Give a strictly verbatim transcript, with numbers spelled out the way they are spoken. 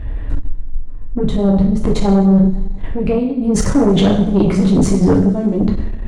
returned Mister Challoner, regaining his courage under the exigencies of the moment.